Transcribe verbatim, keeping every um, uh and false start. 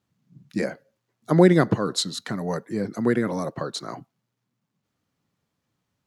Yeah. I'm waiting on parts is kind of what, yeah, I'm waiting on a lot of parts now.